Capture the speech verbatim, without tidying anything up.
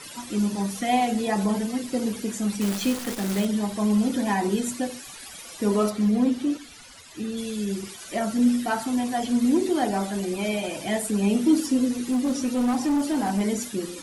e não consegue, e aborda muito tema de ficção científica também, de uma forma muito realista, que eu gosto muito, e é um filme que passa uma mensagem muito legal também, é, é assim, é impossível, impossível não se emocionar vendo esse filme.